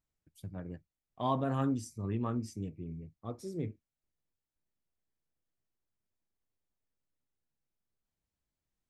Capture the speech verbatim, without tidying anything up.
bu sefer de. Aa, ben hangisini alayım, hangisini yapayım diye. Haksız mıyım?